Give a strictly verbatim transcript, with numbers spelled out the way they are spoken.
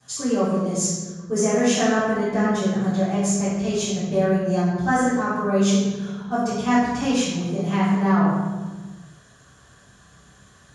Cleomenes was ever shut up in a dungeon under expectation of bearing the unpleasant operation of decapitation within half an hour.